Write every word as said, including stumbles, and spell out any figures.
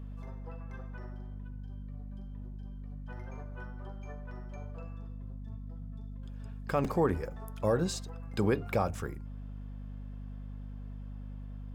Concordia. Artist, DeWitt Godfrey.